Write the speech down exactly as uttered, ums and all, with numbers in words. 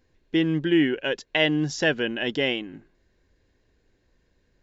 Bin blue at N seven again.